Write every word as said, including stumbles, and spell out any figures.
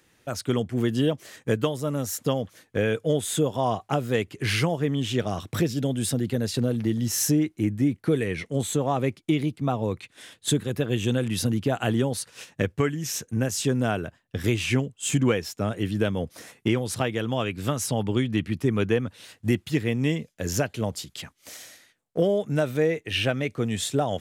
Parce que l'on pouvait dire, dans un instant, euh, on sera avec Jean-Rémy Girard, président du syndicat national des lycées et des collèges. On sera avec Éric Maroc, secrétaire régional du syndicat Alliance Police Nationale, région Sud-Ouest, hein, évidemment. Et on sera également avec Vincent Bru, député MoDem des Pyrénées-Atlantiques. On n'avait jamais connu cela en